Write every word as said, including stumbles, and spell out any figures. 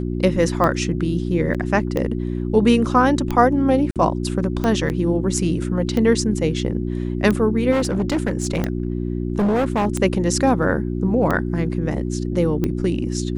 if his heart should be here affected, will be inclined to pardon many faults for the pleasure he will receive from a tender sensation, and for readers of a different stamp, the more faults they can discover, the more, I am convinced, they will be pleased.